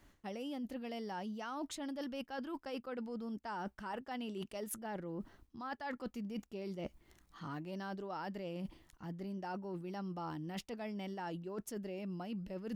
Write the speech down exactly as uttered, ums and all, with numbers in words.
ಹಳೆ ಯಂತ್ರಗಳೆಲ್ಲ ಯಾವ ಕ್ಷಣದಲ್ ಬೇಕಾದ್ರೂ ಕೈ ಕೊಡ್ಬೋದು ಅಂತ ಕಾರ್ಖಾನೆಲಿ ಕೆಲ್ಸಗಾರ್ರು ಮಾತಾಡ್ಕೊತಿದ್ದಿದ್ ಕೇಳ್ದೆ. ಹಾಗೇನಾದ್ರೂ ಆದ್ರೆ ಅದ್ರಿಂದಾಗೋ ವಿಳಂಬ, ನಷ್ಟಗಳ್ನೆಲ್ಲ ಯೋಚ್ಸಿದ್ರೆ ಮೈ ಬೆವರ್